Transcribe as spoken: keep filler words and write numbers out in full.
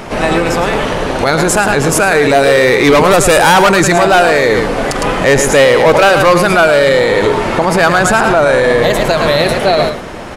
¿La del Libre Soy? Bueno, es esa, es esa y la de... Y vamos a hacer... Ah, bueno, hicimos la de... Este, otra de Frozen, la de... ¿Cómo se llama esa? La de... Esta, esta...